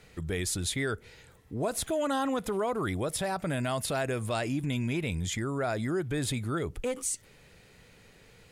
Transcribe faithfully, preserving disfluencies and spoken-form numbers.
basis here. What's going on with the Rotary? What's happening outside of uh, evening meetings? You're uh, you're a busy group. It's